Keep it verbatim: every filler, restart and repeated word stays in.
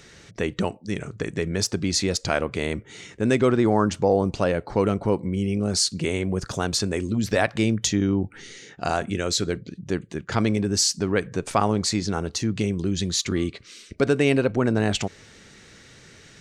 They don't, you know, they, they missed the B C S title game. Then they go to the Orange Bowl and play a quote unquote meaningless game with Clemson. They lose that game too. Uh, you know, so they're, they're, they're coming into this, the, the following season on a two game losing streak, but then they ended up winning the national